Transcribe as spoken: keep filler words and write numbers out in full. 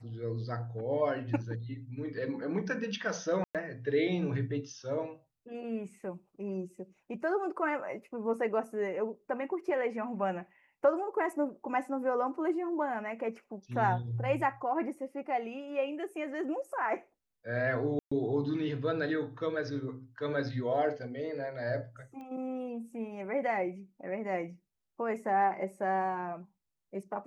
os acordes aí, muito, é, é muita dedicação, né? Treino, repetição. Isso, isso. E todo mundo conhece, tipo, você gosta de, eu também curti a Legião Urbana. Todo mundo conhece no, começa no violão por Legião Urbana, né? Que é tipo, claro, três acordes, você fica ali e ainda assim às vezes não sai. É, o, o do Nirvana ali, o Come As, Come As You Are também, né? Na época. Sim, sim, é verdade, é verdade. Pô, essa, essa, esse papo